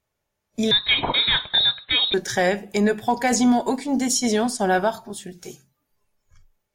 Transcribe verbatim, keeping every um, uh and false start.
Il de trêve et ne prend quasiment aucune décision sans l'avoir consulté.